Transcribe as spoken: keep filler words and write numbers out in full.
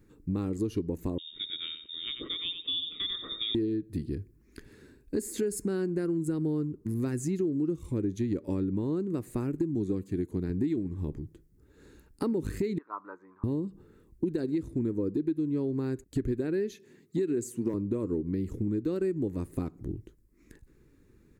مرزاشو با فر دیگه. استرسمن در اون زمان وزیر امور خارجه آلمان و فرد مذاکره کننده اونها بود. اما خیلی قبل از اینها او در یه خانواده به دنیا اومد که پدرش یه رستوراندار و میخونه‌دار موفق بود.